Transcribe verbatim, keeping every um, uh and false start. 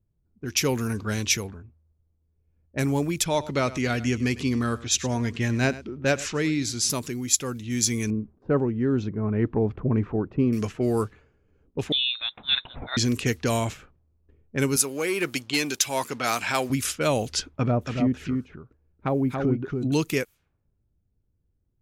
their children and grandchildren. And when we talk about the idea of making America strong again, that that phrase is something we started using in several years ago in April of twenty fourteen before before the season kicked off. And it was a way to begin to talk about how we felt about the about future, future, how we how could, we could look at